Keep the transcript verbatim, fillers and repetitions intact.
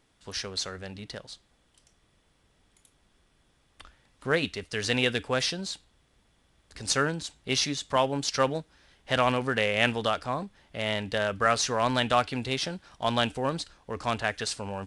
will show us our event details. Great. If there's any other questions, concerns, issues, problems, trouble, head on over to anvil dot com and uh, browse through our online documentation, online forums, or contact us for more information.